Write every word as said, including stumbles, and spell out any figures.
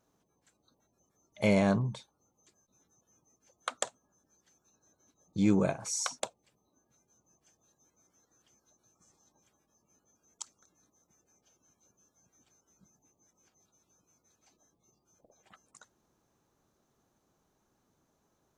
and U S.